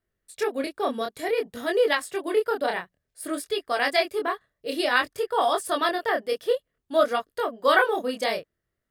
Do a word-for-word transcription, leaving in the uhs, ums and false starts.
ରାଷ୍ଟ୍ରଗୁଡ଼ିକ ମଧ୍ୟରେ ଧନୀ ରାଷ୍ଟ୍ରଗୁଡ଼ିକ ଦ୍ୱାରା ସୃଷ୍ଟି କରାଯାଇଥିବା ଏହି ଆର୍ଥିକ ଅସମାନତା ଦେଖି ମୋ ରକ୍ତ ଗରମ ହୋଇଯାଏ।